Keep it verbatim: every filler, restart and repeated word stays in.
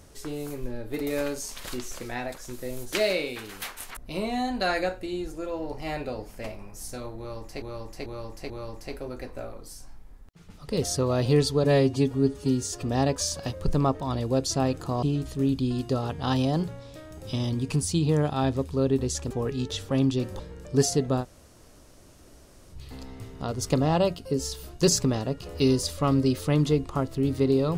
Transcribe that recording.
seeing in the videos, these schematics and things. Yay! And I got these little handle things, so we'll take we'll take we'll take we'll take a look at those. Okay, so uh, here's what I did with these schematics. I put them up on a website called P three D dot I N, and you can see here I've uploaded a schematic for each frame jig listed by. Uh, the schematic is this schematic is from the FrameJig Part three video.